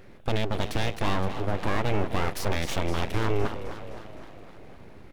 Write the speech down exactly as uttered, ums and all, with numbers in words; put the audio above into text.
been able to take a regarding vaccination. I can